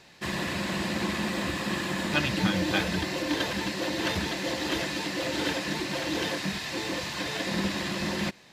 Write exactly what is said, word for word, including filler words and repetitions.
Honeycomb pattern.